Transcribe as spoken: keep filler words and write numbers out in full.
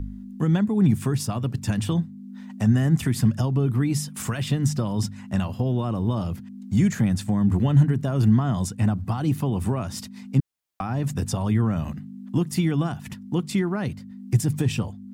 Remember when you first saw the potential? And then through some elbow grease, fresh installs, and a whole lot of love, you transformed one hundred thousand miles and a body full of rust into a drive that's all your own. Look to your left. Look to your right. It's official.